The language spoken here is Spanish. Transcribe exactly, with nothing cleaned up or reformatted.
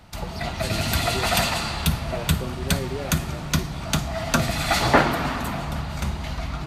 Para continuar el día.